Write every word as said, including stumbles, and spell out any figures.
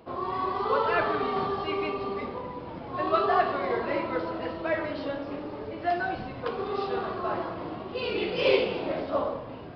Whatever you conceive it to be, and whatever your labors and aspirations, it's a noisy competition of life. It is your soul.